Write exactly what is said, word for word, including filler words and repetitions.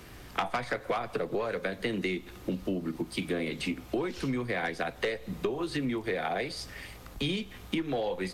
A faixa quatro agora vai atender um público que ganha de oito mil reais até doze mil reais e imóveis